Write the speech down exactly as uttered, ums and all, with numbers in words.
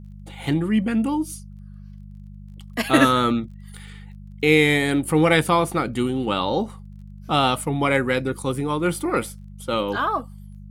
Henry Bendels. Um, and from what I saw, it's not doing well. Uh, from what I read, they're closing all their stores. So, oh.